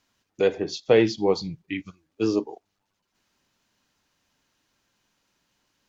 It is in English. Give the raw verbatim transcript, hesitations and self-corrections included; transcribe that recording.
that his face wasn't even visible.